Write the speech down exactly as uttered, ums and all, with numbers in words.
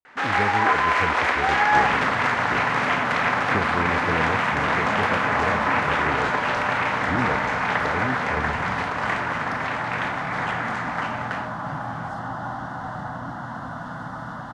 Uderzył o dziesiąty kierunku. Ciągnął na tyle mocno, że chłopak od razu zabrał. Mimo to dał mi pomóc.